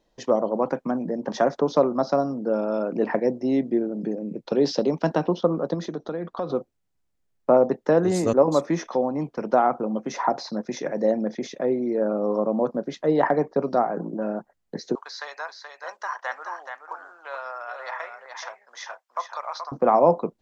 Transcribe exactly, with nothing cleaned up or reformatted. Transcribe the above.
بقى رغباتك، من انت مش عارف توصل مثلا للحاجات دي ب- ب- بالطريق السليم، فانت هتوصل هتمشي بالطريق القذر. فبالتالي لو ما بالظبط. فيش قوانين تردعك، لو ما فيش حبس، ما فيش اعدام، ما فيش اي آه، غرامات، ما فيش اي حاجه تردع ال- السلوك السيء ده، انت هتعمله بكل آه، اريحيه، مش هت- مش هتفكر اصلا في العواقب.